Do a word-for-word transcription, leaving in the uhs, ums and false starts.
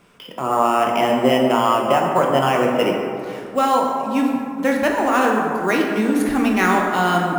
Uh, and then uh, Davenport and then Iowa City. Well, you've, there's been a lot of great news coming out um,